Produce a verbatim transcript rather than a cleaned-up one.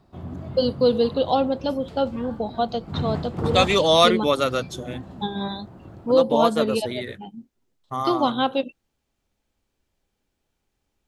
बिल्कुल बिल्कुल, और मतलब उसका व्यू बहुत अच्छा होता है, उसका पूरा व्यू और भी बहुत हिमालय। ज्यादा अच्छा है, हाँ, वो मतलब बहुत बहुत ज्यादा बढ़िया सही है। लगता है। तो हाँ। वहां पे